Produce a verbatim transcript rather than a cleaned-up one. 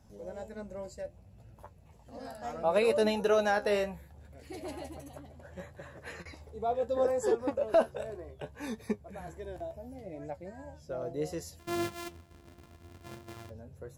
Wala natin ang drone shot. Okay, ito na yung drone natin. Ibabato mo lang yung cellphone drone shot na yan eh. Pataas ka na natin eh, laki na. So this is first